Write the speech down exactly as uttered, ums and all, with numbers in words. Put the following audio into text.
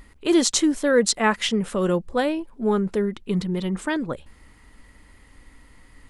It is two-thirds action photoplay, one-third intimate and friendly.